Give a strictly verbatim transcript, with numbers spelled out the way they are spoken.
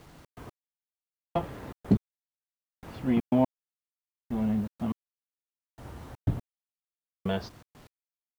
Three more. Mess.